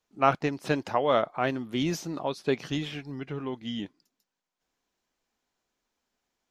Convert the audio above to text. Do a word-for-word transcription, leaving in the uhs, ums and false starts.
nach dem Zentaur, einem Wesen aus der griechischen Mythologie.